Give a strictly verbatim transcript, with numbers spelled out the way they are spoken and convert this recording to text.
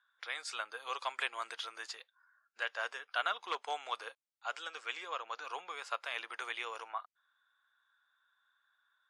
ட்ரெயின்ஸ்லேருந்து ஒரு கம்ப்ளைண்ட் வந்துட்டு இருந்துச்சு. தட் அது டனலுக்குள்ளே போகும்போது அதுலேருந்து வெளியே வரும்போது ரொம்பவே சத்தம் எழுப்பிட்டு வெளியே வருமா.